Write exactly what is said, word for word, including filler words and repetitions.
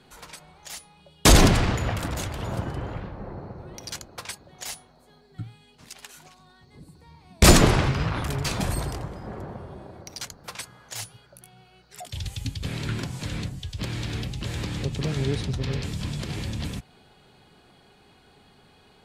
Oturan neresi sana?